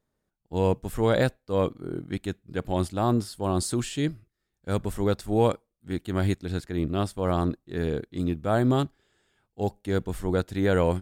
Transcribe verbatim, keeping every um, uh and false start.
Och på fråga ett då, vilket japanskt land, svarar han sushi. Och på fråga två, vilken var Hitlers älskarinna, svarar han eh, Ingrid Bergman. Och eh, på fråga tre då,